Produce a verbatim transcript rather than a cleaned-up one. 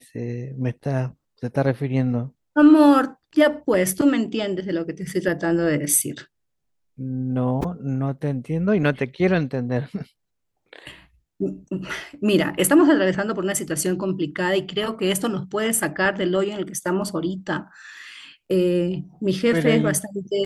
se me está, se está refiriendo. Amor, ya pues, tú me entiendes de lo que te estoy tratando de decir. No, no te entiendo y no te quiero entender. M- m- Mira, estamos atravesando por una situación complicada y creo que esto nos puede sacar del hoyo en el que estamos ahorita. Eh, mi Pero jefe es y, bastante